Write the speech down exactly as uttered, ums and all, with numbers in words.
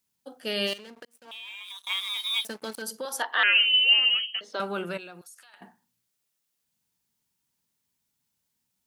que él empezó con su esposa, ah, empezó a volverla a buscar.